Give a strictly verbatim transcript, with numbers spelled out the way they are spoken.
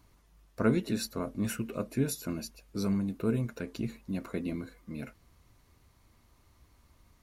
Правительства несут ответственность за мониторинг таких необходимых мер.